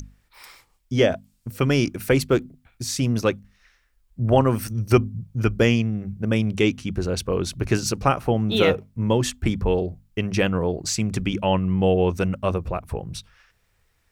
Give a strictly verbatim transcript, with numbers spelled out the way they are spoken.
Yeah, for me, Facebook seems like one of the the main the main gatekeepers, I suppose, because it's a platform that yeah. most people in general seem to be on more than other platforms.